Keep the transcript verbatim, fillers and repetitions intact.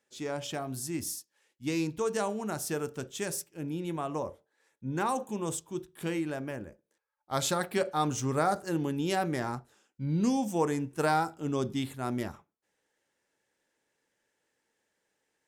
ceea ce am zis. Ei întotdeauna se rătăcesc în inima lor. N-au cunoscut căile mele. Așa că am jurat în mânia mea, nu vor intra în odihna mea.